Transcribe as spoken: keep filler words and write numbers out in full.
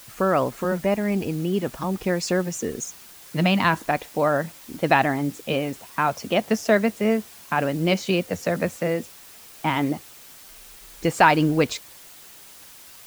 referral for a veteran in need of home care services. The main aspect for the veterans is how to get the services, how to initiate the services, and deciding which